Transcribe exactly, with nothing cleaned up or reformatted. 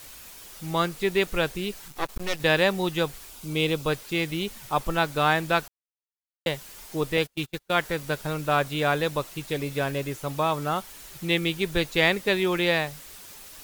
मंच दे प्रति अपने डरै मूजब मेरे बच्चे दी अपना गायन दा कुतै किश घट्ट दखलअंदाजी आह्‌ले बक्खी चली जाने दी संभावना ने मिगी बेचैन करी ओड़ेआ ऐ।